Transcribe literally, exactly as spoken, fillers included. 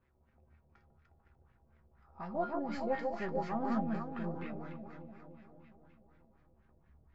Холодное сердце два на ютубе.